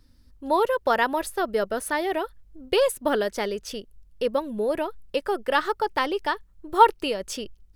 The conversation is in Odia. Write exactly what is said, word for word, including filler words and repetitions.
ମୋର ପରାମର୍ଶ ବ୍ୟବସାୟର ବେଶ୍ ଭଲ ଚାଲିଛି, ଏବଂ ମୋର ଏକ ଗ୍ରାହକ ତାଲିକା ଭର୍ତ୍ତି ଅଛି।